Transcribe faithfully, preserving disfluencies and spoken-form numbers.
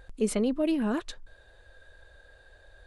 Is anybody hurt?